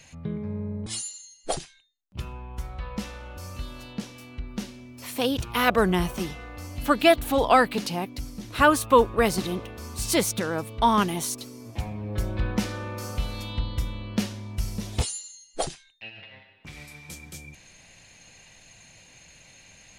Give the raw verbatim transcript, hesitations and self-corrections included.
Fate Abernathy, forgetful architect, houseboat resident, sister of Honest.